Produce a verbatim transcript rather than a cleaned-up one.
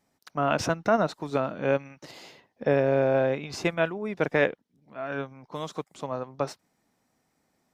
Ma Santana, scusa, ehm, eh, insieme a lui, perché ehm, conosco insomma abbast-